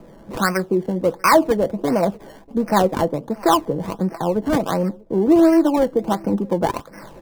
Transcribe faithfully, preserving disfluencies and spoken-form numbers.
conversations that I forget to finish because I get distracted. It happens all the time. I am literally the worst at texting people back.